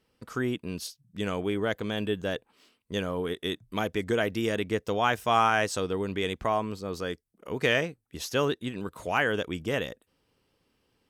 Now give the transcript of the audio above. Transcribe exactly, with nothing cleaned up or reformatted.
concrete, and, you know, we recommended that, you know, it, it might be a good idea to get the Wi-Fi so there wouldn't be any problems. And I was like, okay, you still, you didn't require that we get it.